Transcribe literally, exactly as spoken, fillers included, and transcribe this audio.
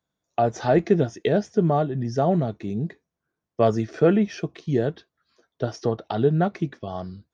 Als Heike das erste Mal in die Sauna ging, war sie völlig schockiert, dass dort alle nackig waren.